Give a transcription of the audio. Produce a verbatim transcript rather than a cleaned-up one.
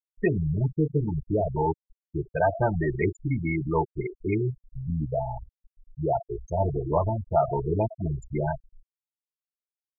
Hay muchos enunciados que tratan de describir lo que es vida, y a pesar de lo avanzado de la ciencia,